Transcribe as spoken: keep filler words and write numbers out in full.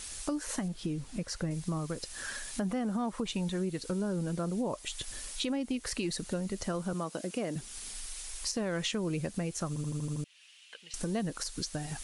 "Oh, thank you," exclaimed Margaret, and then, half wishing to read it alone and unwatched, she made the excuse of going to tell her mother again. Sarah surely had made some that Mister Lennox was there.